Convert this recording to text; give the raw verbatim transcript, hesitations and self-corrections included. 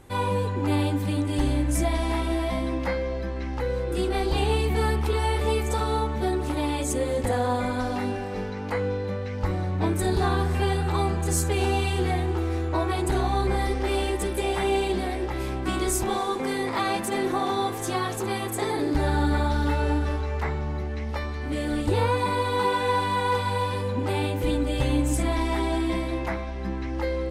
Mijn vriendin zijn, die mijn leven kleur heeft op een grijze dag. Om te lachen, om te spelen, om mijn dromen mee te delen. Die de spoken uit mijn hoofd jaagt met een lach. Wil jij mijn vriendin zijn?